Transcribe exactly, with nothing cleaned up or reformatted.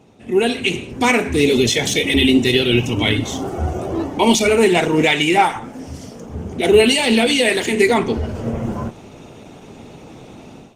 rural es parte de lo que se hace en el interior de nuestro país. Vamos a hablar de la ruralidad. La ruralidad es la vida de la gente de campo.